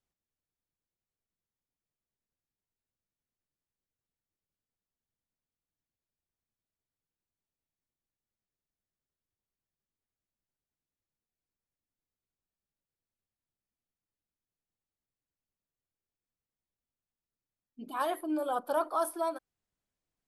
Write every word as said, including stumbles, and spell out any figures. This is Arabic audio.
انت عارف ان الاتراك اصلا